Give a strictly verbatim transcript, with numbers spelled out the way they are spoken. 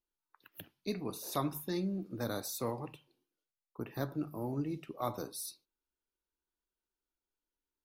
It was something that I thought could happen only to others.